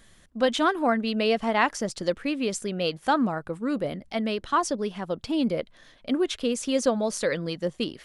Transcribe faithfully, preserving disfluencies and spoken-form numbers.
But John Hornby may have had access to the previously made thumb mark of Reuben and may possibly have obtained it, in which case he is almost certainly the thief.